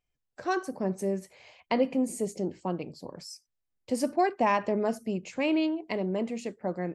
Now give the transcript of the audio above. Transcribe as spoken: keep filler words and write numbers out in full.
consequences, and a consistent funding source. To support that, there must be training and a mentorship program